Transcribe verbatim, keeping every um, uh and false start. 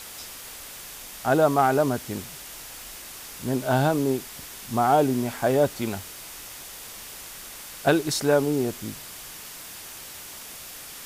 على معلمة من أهم معالم حياتنا الإسلامية